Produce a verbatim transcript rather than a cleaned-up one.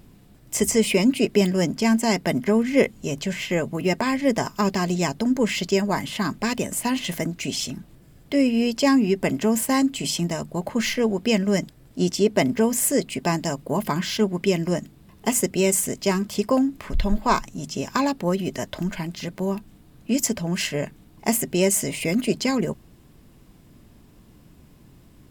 此次选举辩论将在本周日，也就是五月八日的澳大利亚东部时间晚上八点三十分举行。对于将于本周三举行的国库事务辩论以及本周四举办的国防事务辩论， S B S 将提供普通话以及阿拉伯语的同传直播。与此同时， S B S 选举交流